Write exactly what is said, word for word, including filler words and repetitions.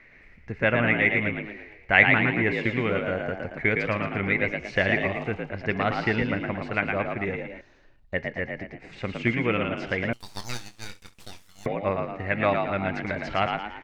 Det fatter man ikke rigtigt, men der er ikke mange af de her cykelrytter, der, der, der kører tre hundrede kilometer særlig ofte. Altså det er meget sjældent, man kommer så langt op, fordi at, at, at, at som cykelrytter, når man træner, og det handler om, at man skal være træt